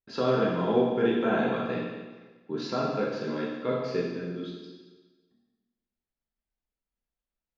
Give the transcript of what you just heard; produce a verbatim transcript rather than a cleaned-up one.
Saaremaa ooperipäevade, kus antakse vaid kaks etendust.